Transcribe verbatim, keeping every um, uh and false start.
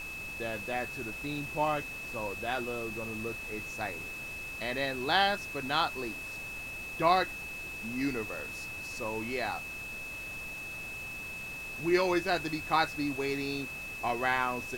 that that to the theme park, so that look gonna look exciting. And then last but not least, Dark Universe. So yeah, we always have to be constantly waiting around